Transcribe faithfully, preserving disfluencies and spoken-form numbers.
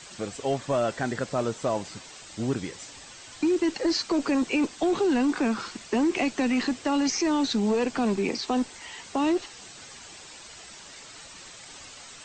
of uh, kan die getalle selfs hoër wees? Nee, dit is skokkend en ongelukkig dink ek dat die getalle selfs hoër kan wees, want baie